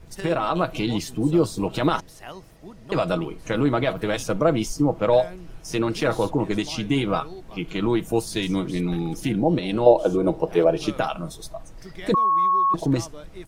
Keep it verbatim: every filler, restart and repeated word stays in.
sperava che gli studios lo chiamassero e va da lui. Cioè lui magari poteva essere bravissimo, però se non c'era qualcuno che decideva che, che lui fosse in un, in un film o meno, lui non poteva recitarlo in sostanza. Che come